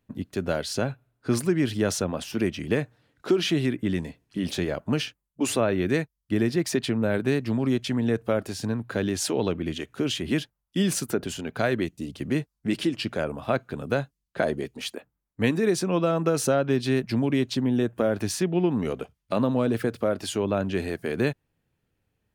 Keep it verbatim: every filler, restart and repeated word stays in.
iktidarsa hızlı bir yasama süreciyle Kırşehir ilini ilçe yapmış, bu sayede gelecek seçimlerde Cumhuriyetçi Millet Partisi'nin kalesi olabilecek Kırşehir, il statüsünü kaybettiği gibi vekil çıkarma hakkını da kaybetmişti. Menderes'in odağında sadece Cumhuriyetçi Millet Partisi bulunmuyordu. Ana muhalefet partisi olan C H P'de